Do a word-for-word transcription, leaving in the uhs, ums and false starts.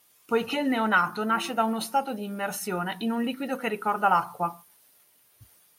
Poiché il neonato nasce da uno stato di immersione in un liquido che ricorda l'acqua.